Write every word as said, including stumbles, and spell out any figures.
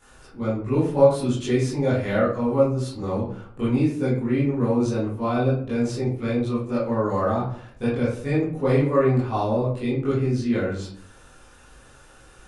When Blue Fox was chasing a hare over the snow, beneath the green rose and violet dancing flames of the aurora, that a thin, quavering howl came to his ears.